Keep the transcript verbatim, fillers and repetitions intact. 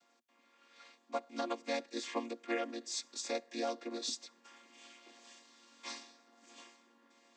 But none of that is from the pyramids, said the alchemist.